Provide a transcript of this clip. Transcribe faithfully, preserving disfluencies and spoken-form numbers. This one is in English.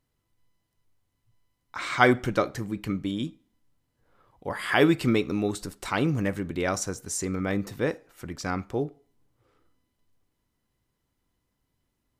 how productive we can be, or how we can make the most of time when everybody else has the same amount of it, for example.